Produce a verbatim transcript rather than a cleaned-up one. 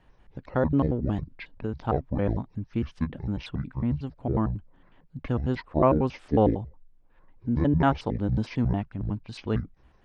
The cardinal went to the top rail and feasted on the sweet grains of corn until his craw was full, and then nestled in the sumac and went to sleep.